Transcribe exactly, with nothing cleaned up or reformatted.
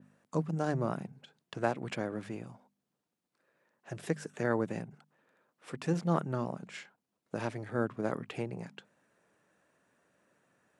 Open thy mind to that which I reveal, and fix it there within, for 'tis not knowledge, the having heard without retaining it,